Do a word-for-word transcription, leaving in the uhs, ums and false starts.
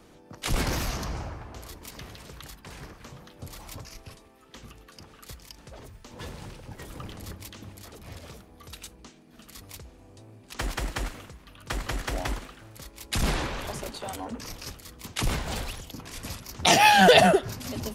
What's that channel?